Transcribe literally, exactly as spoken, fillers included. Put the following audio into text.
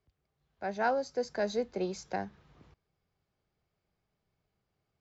пожалуйста скажи триста